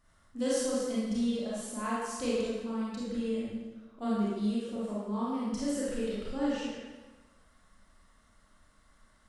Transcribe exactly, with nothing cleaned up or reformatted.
This was indeed a sad state of mind to be in, on the eve of a long anticipated pleasure.